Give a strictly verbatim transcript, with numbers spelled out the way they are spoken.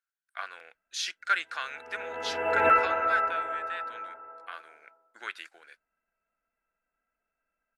あのしっかりかんでもしっかり考えた上でどんどんあの動いていこうね